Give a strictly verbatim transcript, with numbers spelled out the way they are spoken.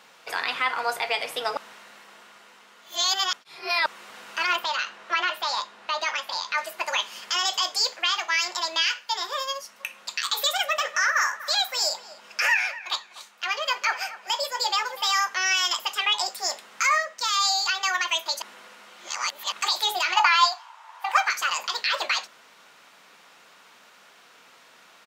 I have almost every other single one. No, I don't want to say that. Why not say it? But I don't want to say it. I'll just put the word. And then it's a deep red wine in a matte finish. I seriously want them all. Seriously. Ah, okay. I wonder if oh, Libby's will be available for sale on September eighteenth. Okay, I know where my first page. No, I okay, seriously, I'm gonna buy some ColourPop shadows. I think I can buy.